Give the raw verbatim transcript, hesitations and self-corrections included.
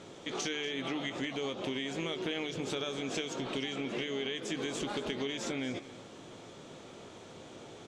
Tiče i drugih vidova turizma, krenuli smo sa razvojem seoskog turizma u Krivoj Reci, gde su kategorisane